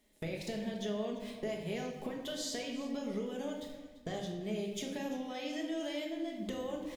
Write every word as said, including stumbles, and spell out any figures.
Mechten had John, de heel quintus side will be ruined. There's nature can lie in your end in the dawn.